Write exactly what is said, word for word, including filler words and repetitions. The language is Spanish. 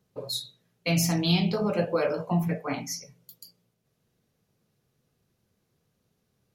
pensamientos o recuerdos con frecuencia.